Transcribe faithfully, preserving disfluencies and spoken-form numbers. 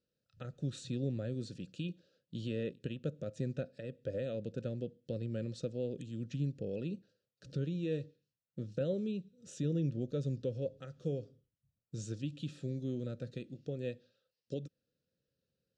akú silu majú zvyky, je prípad pacienta é pé, alebo teda on bol plným menom sa volal Eugene Pauly, ktorý je veľmi silným dôkazom toho, ako zvyky fungujú na takej úplne pod